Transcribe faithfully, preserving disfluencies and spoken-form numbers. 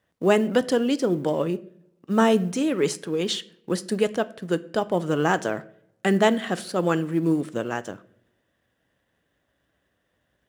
when but a little boy, my dearest wish was to get up to the top of the ladder and then have someone remove the ladder.